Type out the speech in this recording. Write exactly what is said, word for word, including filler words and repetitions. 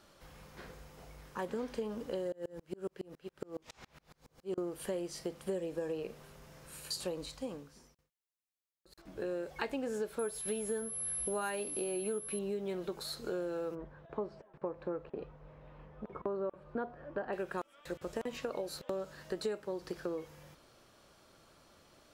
I don't think uh, European people will face with very, very strange things. Uh, I think this is the first reason why uh, European Union looks um, positive for Turkey, because of not the agricultural potential, also the geopolitical